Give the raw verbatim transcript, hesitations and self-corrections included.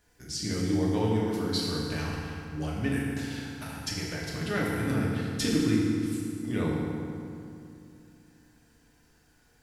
You know, you are going in reverse for down one minute uh, to get back to my driveway. And then I typically, you know,